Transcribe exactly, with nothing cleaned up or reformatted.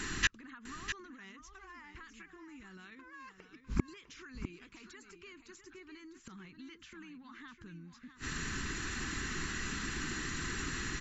We're going to have Roz on the red, Patrick on the yellow. Literally, okay, just to give just to give an insight, literally what happened.